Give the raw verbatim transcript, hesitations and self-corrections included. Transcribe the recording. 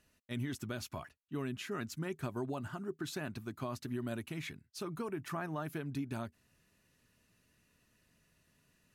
And here's the best part. Your insurance may cover one hundred percent of the cost of your medication. So go to try life M D dot com.